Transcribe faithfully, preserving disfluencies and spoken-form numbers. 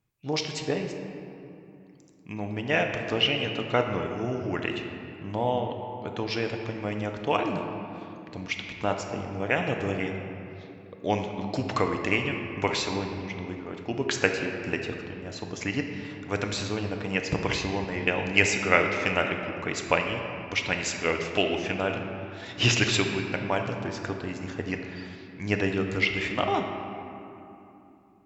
Может, у тебя есть? Ну, у меня предложение только одно — его уволить. Но это уже, я так понимаю, не актуально, потому что пятнадцатого января на дворе. Он кубковый тренер, Барселоне нужно выигрывать кубок. Кстати, для тех, кто не особо следит, в этом сезоне наконец-то Барселона и Реал не сыграют в финале Кубка Испании, потому что они сыграют в полуфинале, если все будет нормально, то есть кто-то из них один не дойдет даже до финала.